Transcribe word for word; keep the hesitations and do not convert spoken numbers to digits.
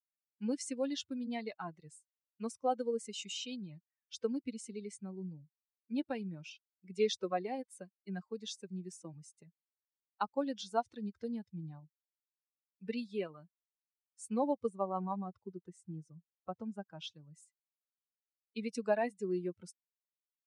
Мы всего лишь поменяли адрес, но складывалось ощущение, что мы переселились на Луну. Не поймешь, где и что валяется, и находишься в невесомости. А колледж завтра никто не отменял. Бриела. Снова позвала мама откуда-то снизу, потом закашлялась. И ведь угораздило ее просто